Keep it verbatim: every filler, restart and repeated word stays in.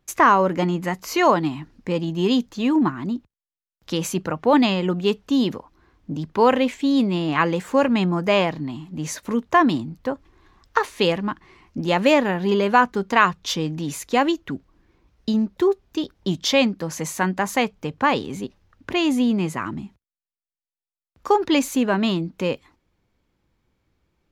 sta organizzazione per i diritti umani, che si propone l'obiettivo di porre fine alle forme moderne di sfruttamento, afferma di aver rilevato tracce di schiavitù in tutti i centosessantasette paesi presi in esame. Complessivamente,